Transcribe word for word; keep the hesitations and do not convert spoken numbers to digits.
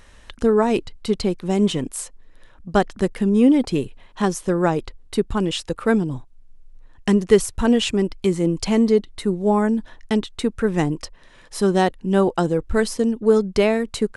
the right to take vengeance, but the community has the right to punish the criminal. And this punishment is intended to warn and to prevent, so that no other person will dare to